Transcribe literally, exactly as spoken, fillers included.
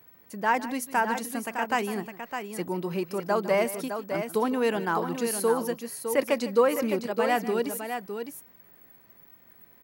cidade do estado de Santa Catarina. Segundo o reitor da UDESC, Antônio Eronaldo de Souza, cerca de dois mil trabalhadores